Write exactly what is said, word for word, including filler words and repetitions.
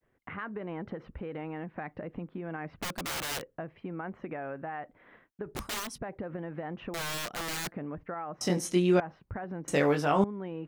have been anticipating, and in fact, I think you and I spoke about it a few months ago, that the prospect of an eventual American withdrawal, since the U S presence there was only